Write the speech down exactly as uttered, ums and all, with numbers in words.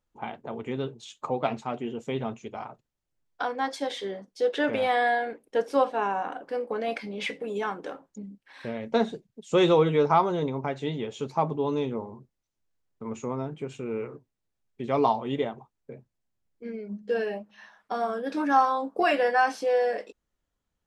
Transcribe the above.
派，但我觉得口感差距是非常巨大的。啊，那确实，就这边的做法跟国内肯定是不一样的。嗯，对，但是所以说我就觉得他们这个牛排其实也是差不多那种，怎么说呢，就是比较老一点嘛。对，嗯，对，嗯、呃，就通常贵的那些